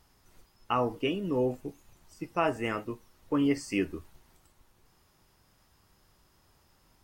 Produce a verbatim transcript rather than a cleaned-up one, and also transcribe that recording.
Alguém novo se fazendo conhecido